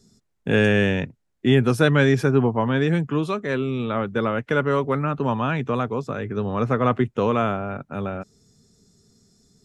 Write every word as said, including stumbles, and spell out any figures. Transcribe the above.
Eh, y entonces me dice, tu papá me dijo incluso que él, la- de la vez que le pegó cuernos a tu mamá y toda la cosa, y que tu mamá le sacó la pistola a la,